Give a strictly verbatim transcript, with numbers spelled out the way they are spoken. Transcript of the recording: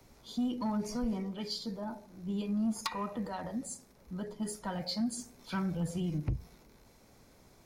He also enriched the Viennese court gardens with his collections from Brazil.